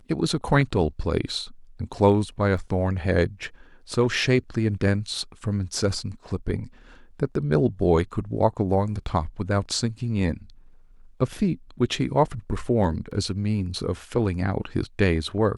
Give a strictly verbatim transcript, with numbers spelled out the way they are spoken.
It was a quaint old place, enclosed by a thorn hedge, so shapely and dense from incessant clipping that the mill boy could walk along the top without sinking in, a feat which he often performed as a means of filling out his day's work.